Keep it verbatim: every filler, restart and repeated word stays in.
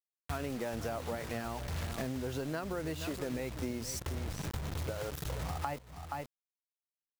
hunting guns out right now, and there's a number of issues that make these, I, I